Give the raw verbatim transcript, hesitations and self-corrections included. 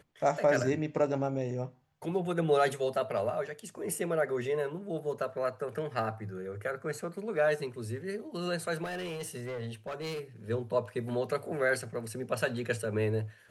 Pra É, fazer, cara, me programar melhor. como eu vou demorar de voltar pra lá, eu já quis conhecer Maragogi, né? Eu não vou voltar pra lá tão, tão rápido. Eu quero conhecer outros lugares, né? Inclusive os Lençóis Maranhenses, né? A gente pode ver um tópico aí, uma outra conversa pra você me passar dicas também, né?